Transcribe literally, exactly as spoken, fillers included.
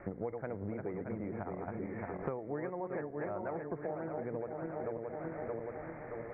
What kind of leeway do you have? So we're going to look at uh, network performance. We're going to look at